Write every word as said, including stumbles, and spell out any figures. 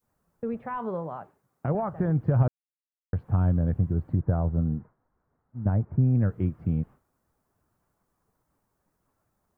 So we traveled a lot. I walked into Hudson the first time, and I think it was two thousand nineteen or eighteen.